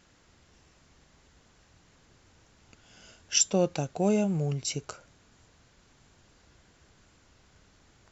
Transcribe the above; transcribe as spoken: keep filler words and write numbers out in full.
что такое мультик